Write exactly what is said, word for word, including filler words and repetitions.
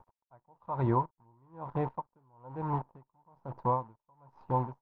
A contrario, vous minorez fortement l'indemnité compensatoire de formation